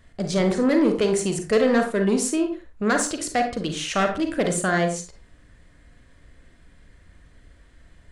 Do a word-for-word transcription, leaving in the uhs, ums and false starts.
A gentleman who thinks he's good enough for Lucy must expect to be sharply criticized.